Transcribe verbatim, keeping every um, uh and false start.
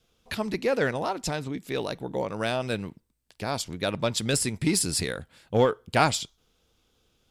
come together. And a lot of times we feel like we're going around and, gosh, we've got a bunch of missing pieces here. Or, gosh,